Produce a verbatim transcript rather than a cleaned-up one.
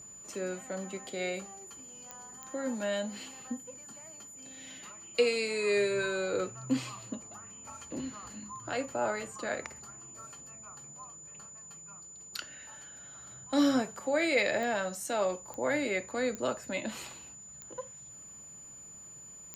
to from U K. Poor man. Ew. High power strike. Ah, oh, Corey, yeah, so Corey, Corey blocks me.